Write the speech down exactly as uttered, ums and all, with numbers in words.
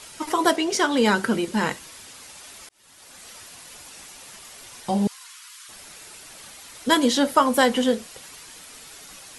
放在冰箱里啊，可丽派。哦，那你是放在就是